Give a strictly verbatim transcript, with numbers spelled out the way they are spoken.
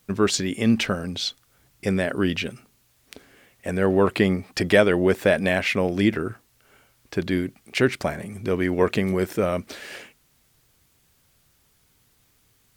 university interns in that region. And they're working together with that national leader to do church planning. They'll be working with uh,